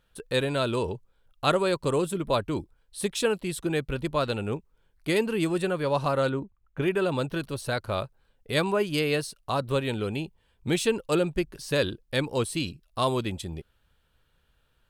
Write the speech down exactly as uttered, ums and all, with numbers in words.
ఎరెనాలో అరవై ఒక్క రోజుల పాటు శిక్షణ తీసుకునే ప్రతిపాదనను కేంద్ర యువజన వ్యవహారాలు, క్రీడల మంత్రిత్వ శాఖ ఎంవైఏఎస్ ఆధ్వర్యంలోని మిషన్ ఒలింపిక్ సెల్ ఎంఒసి ఆమోదించింది.